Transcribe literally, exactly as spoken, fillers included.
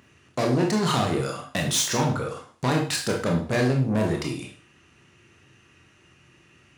A little higher and stronger piped the compelling melody.